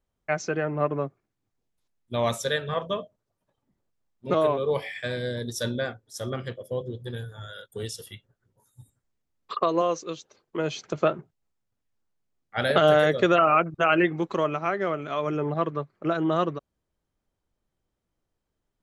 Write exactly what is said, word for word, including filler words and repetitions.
على السريع النهارده. لو على السريع النهارده ممكن اه. نروح آه، لسلام. سلام هيبقى فاضي والدنيا آه، كويسه فيه. خلاص قشطة، ماشي اتفقنا. على امتى آه كده؟ كده عدى عليك بكرة ولا حاجة، ولا ولا النهاردة؟ لا النهاردة.